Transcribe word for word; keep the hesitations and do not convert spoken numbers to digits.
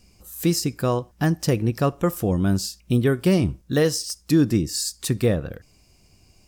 physical and technical performance in your game. Let's do this together.